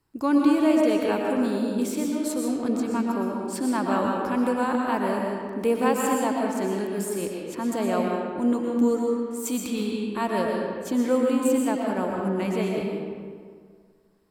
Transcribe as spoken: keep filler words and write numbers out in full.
ग'न्डि रायज्लायग्राफोरनि इसेल' सुबुं अनजिमाखौ सोनाबाव खान्डवा आरो देवास जिल्लाफोरजों लोगोसे सानजायाव अनूपपुर, सीधी आरो सिंरौली जिल्लाफोराव मोननाय जायो।